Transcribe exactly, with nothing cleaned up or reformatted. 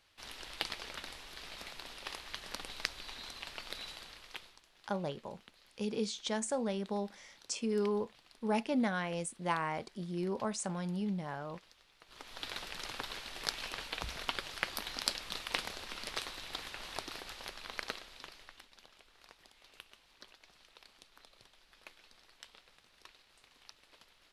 A label. It is just a label to recognize that you or someone you know